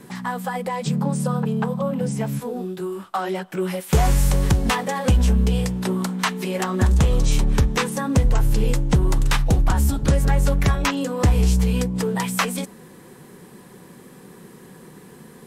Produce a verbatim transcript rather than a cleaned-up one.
A vaidade consome, no olho se afundo. Olha pro reflexo, nada além de um mito. Viral na mente, pensamento aflito. Um passo, dois, mas o caminho é restrito. Narciso